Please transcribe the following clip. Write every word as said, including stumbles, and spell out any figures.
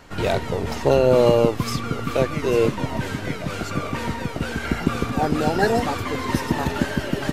Yakon clubs, effective. On mill metal?